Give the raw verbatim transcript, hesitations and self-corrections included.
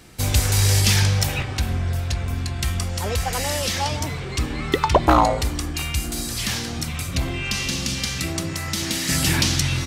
Alit na kami, Kleng.